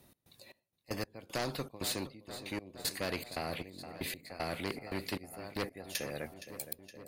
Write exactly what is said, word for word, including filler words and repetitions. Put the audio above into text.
ed è pertanto consentito a chiunque scaricarli, modificarli e riutilizzarli a piacere.